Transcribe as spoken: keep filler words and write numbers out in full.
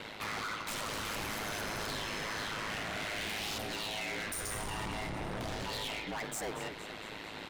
Right safe.